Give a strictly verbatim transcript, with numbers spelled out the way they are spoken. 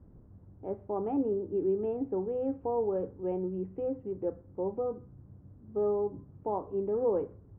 As for many, it remains a way forward when we face with the proverbial fork in the road.